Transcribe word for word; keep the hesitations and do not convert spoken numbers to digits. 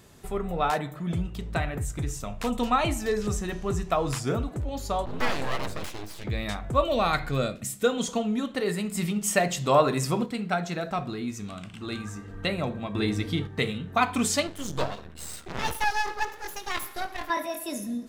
formulário que o link tá aí na descrição. Quanto mais vezes você depositar usando o cupom saldo, maior a sua chance de ganhar. Vamos lá, clã. Estamos com mil trezentos e vinte e sete dólares. Vamos tentar direto a Blaze, mano. Blaze. Tem alguma Blaze aqui? Tem. quatrocentos dólares. Mas falando quanto você gastou pra fazer esses